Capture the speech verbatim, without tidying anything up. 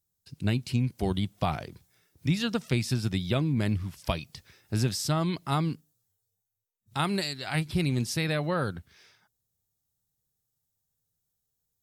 nineteen forty-five. These are the faces of the young men who fight, as if some, I'm, I'm, I can't even say that word.